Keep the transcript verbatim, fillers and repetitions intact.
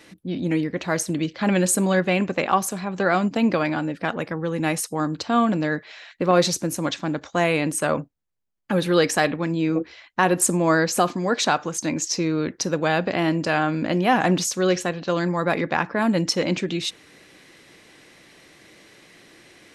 you, you know, your guitars seem to be kind of in a similar vein, but they also have their own thing going on. They've got like a really nice warm tone, and they're, they've always just been so much fun to play. And so I was really excited when you added some more Sell from Workshop listings to, to the web. And, um, and yeah, I'm just really excited to learn more about your background and to introduce